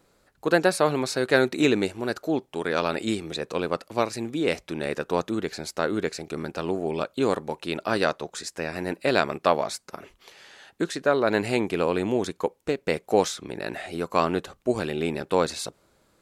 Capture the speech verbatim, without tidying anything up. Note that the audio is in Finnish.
Kuten tässä ohjelmassa jo käynyt ilmi, monet kulttuurialan ihmiset olivat varsin viehtyneitä tuhatyhdeksänsataayhdeksänkymmentäluvulla Iorbokin ajatuksista ja hänen elämäntavastaan. Yksi tällainen henkilö oli muusikko Pepe Kosminen, joka on nyt puhelinlinjan toisessa.